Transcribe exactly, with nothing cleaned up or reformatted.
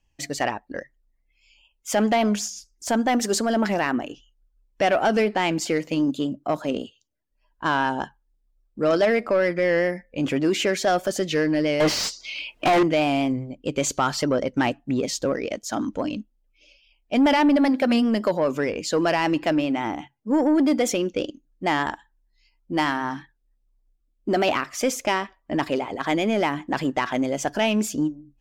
ko sa Rappler. Sometimes, sometimes gusto mo lang makiramay. Pero other times you're thinking, okay, uh, roll a recorder, introduce yourself as a journalist, and then it is possible it might be a story at some point. And marami naman kaming nagko-cover eh. So marami kami na who, who did the same thing. Na, na, na may access ka, na nakilala ka na nila, nakita ka nila sa crime scene.